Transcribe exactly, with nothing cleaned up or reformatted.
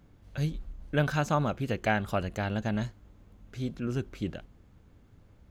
เฮ้ยเรื่องค่าซ่อมอ่ะพี่จัดการขอจัดการแล้วกันนะพี่รู้สึกผิดอ่ะ